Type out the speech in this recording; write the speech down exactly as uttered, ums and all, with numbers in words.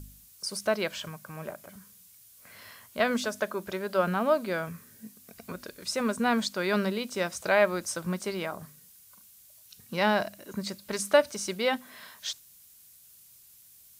с устаревшим аккумулятором. Я вам сейчас такую приведу аналогию. Вот все мы знаем, что ионы лития встраиваются в материал. Я, значит, представьте себе,